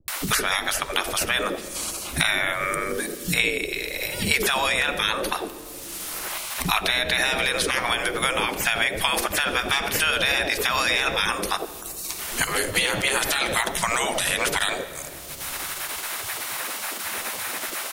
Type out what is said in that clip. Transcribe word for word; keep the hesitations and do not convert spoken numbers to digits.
Sværkester, der forsvinder. Øh, et år hjælper andre. Og det, det havde vi lidt en snak om, inden vi begynder at optage. Vi ikke prøve at fortælle, hvad, hvad betyder det, at de tager ud og hjælper andre? Ja, vi, vi, har, vi har stadig godt kunnet nå det inden for den